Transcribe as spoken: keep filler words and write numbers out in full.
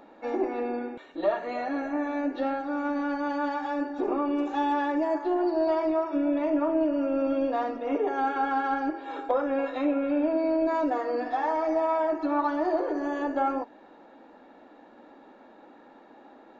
لئن جاءتهم آية ليؤمنن بها قل إنما الآيات عند الله